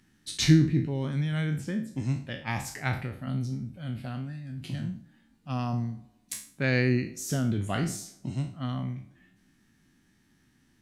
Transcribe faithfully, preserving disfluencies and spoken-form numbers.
two people in the United States. Mm-hmm. They ask after friends and, and family and kin. Mm-hmm. um, they send advice. Mm-hmm. um,